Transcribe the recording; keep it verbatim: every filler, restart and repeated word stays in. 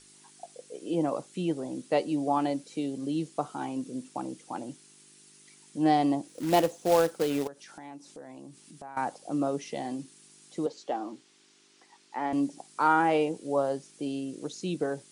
you know, a feeling that you wanted to leave behind in twenty twenty. And then metaphorically, you were transferring that emotion to a stone. And I was the receiver